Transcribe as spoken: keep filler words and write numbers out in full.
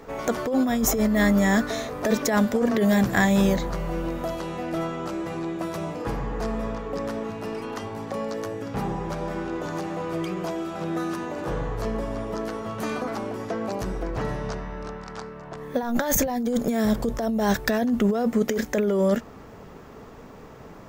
tepung maizenanya tercampur dengan air. Langkah selanjutnya, aku tambahkan dua butir telur.